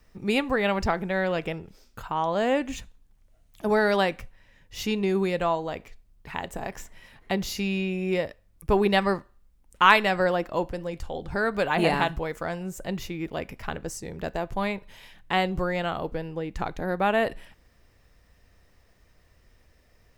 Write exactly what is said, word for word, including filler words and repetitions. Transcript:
Me and Brianna were talking to her like in college where like she knew we had all like had sex and she but we never I never like openly told her, but I yeah. had had boyfriends and she like kind of assumed at that point, and Brianna openly talked to her about it.